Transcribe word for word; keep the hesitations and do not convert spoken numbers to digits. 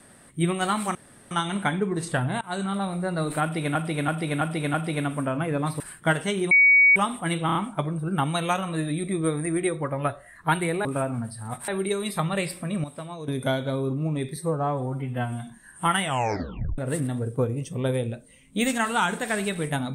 இவங்க தான் பண்ணாங்கன்னு கண்டுபிடிச்சிட்டாங்க. அதனால வந்து அந்த கார்த்திகை நாத்திகை நாத்திகை நாத்திகை நாத்திகை என்ன பண்ணுறாங்கன்னா இதெல்லாம் கடைசியாக இவங்கலாம் பண்ணிக்கலாம் அப்படின்னு சொல்லி நம்ம எல்லாரும் நம்ம யூடியூப்ல வந்து வீடியோ போட்டோம்ல அந்த எல்லாம் சொல்கிறாருன்னு நினச்சா வீடியோவையும் சம்மரைஸ் பண்ணி மொத்தமாக ஒரு ஒரு மூணு எபிசோடாக ஓட்டிட்டாங்க. ஆனால் இன்னும் இப்போ வரைக்கும் சொல்லவே இல்லை. இதுக்கு நடுவில் அடுத்த கதைக்கே போயிட்டாங்க.